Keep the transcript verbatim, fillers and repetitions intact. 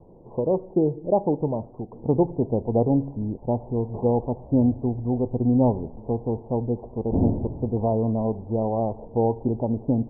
Chorowcy, Rafał Tomaszczuk. Produkty te, podarunki trafią do pacjentów długoterminowych. Są to osoby, które często przebywają na oddziałach po kilka miesięcy.